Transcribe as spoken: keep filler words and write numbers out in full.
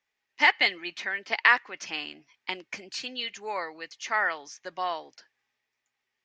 Pepin returned to Aquitaine and continued war with Charles the Bald.